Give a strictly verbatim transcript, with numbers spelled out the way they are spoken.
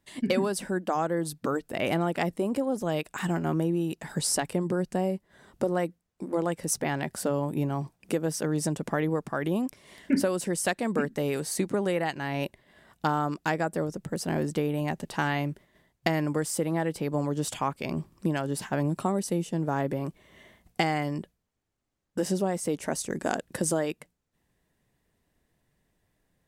it was her daughter's birthday. And like, I think it was like, I don't know, maybe her second birthday, but like, we're like Hispanic. So, you know, give us a reason to party. We're partying. So it was her second birthday. It was super late at night. Um, I got there with the person I was dating at the time, and we're sitting at a table and we're just talking, you know, just having a conversation, vibing. And this is why I say trust your gut. Cause like,